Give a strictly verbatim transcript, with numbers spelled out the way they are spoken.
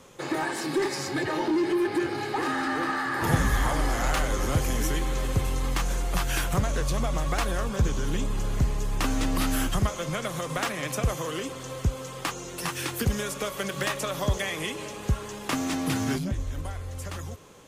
I'm about to jump out my body, I'm ready to leave. I'm about to nut on her body and tell her whole leave. fifty mil stuff in the bag, tell the whole gang eat.